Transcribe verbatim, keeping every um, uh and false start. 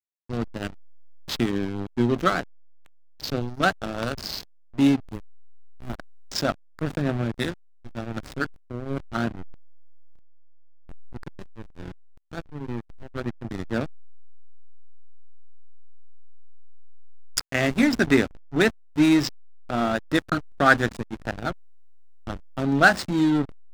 upload them to Google Drive. So let us begin. Alright, so first thing I'm going to do is I'm going to search for iMovie. Okay, ready for me to go. And here's the deal with these uh, different projects that you have. Um, unless you